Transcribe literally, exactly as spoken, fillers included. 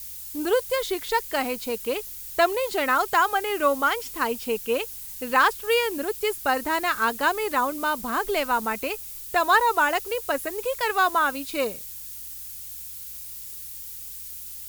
નૃત્ય શિક્ષક કહે છે કે, તમને જણાવતાં મને રોમાંચ થાય છે કે રાષ્ટ્રીય નૃત્ય સ્પર્ધાના આગામી રાઉન્ડમાં ભાગ લેવા માટે તમારા બાળકની પસંદગી કરવામાં આવી છે.